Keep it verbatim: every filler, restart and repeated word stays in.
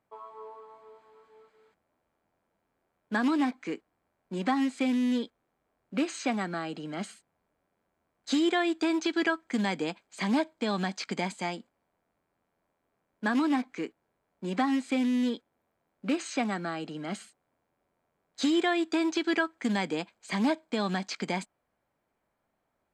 まもなくにばん線に列車が参ります。黄色い点字ブロックまで下がってお待ちください。まもなくにばん線に列車が参ります。黄色い点字ブロックまで下がってお待ちください。